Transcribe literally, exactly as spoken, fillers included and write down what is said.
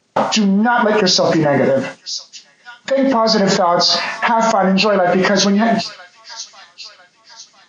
Do not let yourself be negative. Think positive thoughts, have fun, enjoy life, because when you have,